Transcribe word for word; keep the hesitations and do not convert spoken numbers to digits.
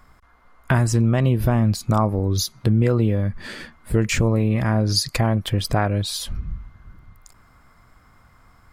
As in many Vance novels, the milieu virtually has character status.